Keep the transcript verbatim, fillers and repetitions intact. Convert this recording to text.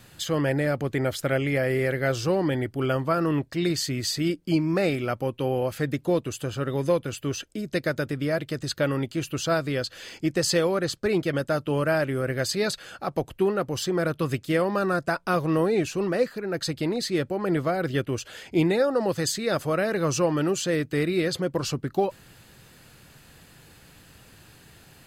Σώμε νέα από την Αυστραλία. Οι εργαζόμενοι που λαμβάνουν κλήσεις ή email από το αφεντικό τους, τους εργοδότες τους, είτε κατά τη διάρκεια της κανονικής τους άδειας, είτε σε ώρες πριν και μετά το ωράριο εργασίας, αποκτούν από σήμερα το δικαίωμα να τα αγνοήσουν μέχρι να ξεκινήσει η επόμενη βάρδια τους. Η νέα νομοθεσία αφορά εργαζόμενους σε εταιρείες με προσωπικό